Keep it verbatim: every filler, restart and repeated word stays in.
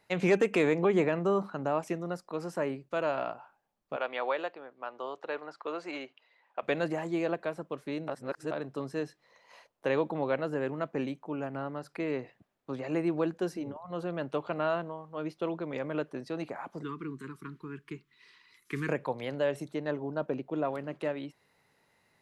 Fíjate que vengo llegando, andaba haciendo unas cosas ahí para, para mi abuela que me mandó traer unas cosas y apenas ya llegué a la casa por fin, haciendo que cenar, entonces traigo como ganas de ver una película, nada más que pues ya le di vueltas y no, no se me antoja nada, no, no he visto algo que me llame la atención. Dije, ah, pues le voy a preguntar a Franco a ver qué, qué me recomienda, a ver si tiene alguna película buena que ha visto.